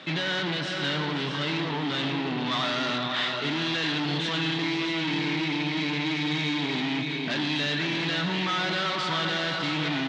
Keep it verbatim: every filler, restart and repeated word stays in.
إذا مسه الخير منوعا إلا المصلين الذين هم على صلاتهم